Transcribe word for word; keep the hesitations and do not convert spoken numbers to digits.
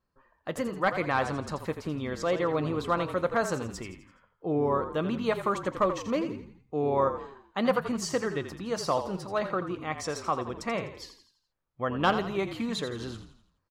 I didn't recognize him until fifteen years later when he was running for the presidency. Or the media first approached me. Or I never considered it to be assault until I heard the Access Hollywood tapes, where none of the accusers is